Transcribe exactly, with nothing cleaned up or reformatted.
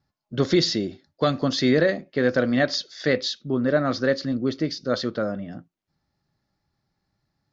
D'ofici, quan considere que determinats fets vulneren els drets lingüístics de la ciutadania.